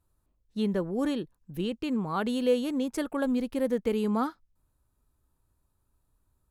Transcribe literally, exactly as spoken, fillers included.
இந்த ஊரில் வீட்டின் மாடியிலேயே நீச்சல் குளம் இருக்கிறது தெரியுமா?